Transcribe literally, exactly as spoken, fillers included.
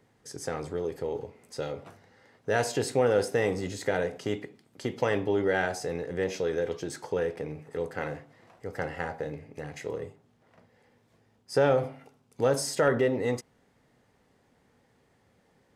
It sounds really cool. So that's just one of those things. You just got to keep keep playing bluegrass, and eventually that'll just click, and it'll kind of it'll kind of happen naturally. So let's start getting into